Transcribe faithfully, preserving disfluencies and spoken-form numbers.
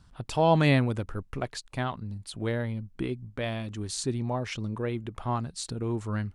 A tall man with a perplexed countenance, wearing a big badge with City Marshal engraved upon it, stood over him.